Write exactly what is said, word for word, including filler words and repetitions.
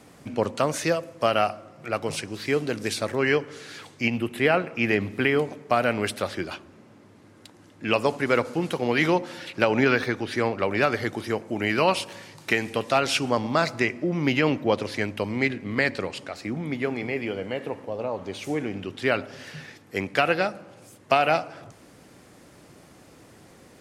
Importancia para la consecución del desarrollo industrial y de empleo para nuestra ciudad. Los dos primeros puntos, como digo, la unidad de ejecución, la unidad de ejecución uno y dos, que en total suman más de un millón cuatrocientos mil metros, casi un millón y medio de metros cuadrados de suelo industrial en carga para